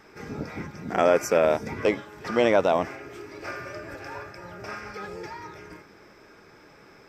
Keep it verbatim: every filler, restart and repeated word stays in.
Oh, that's, uh, they, Sabrina got that one.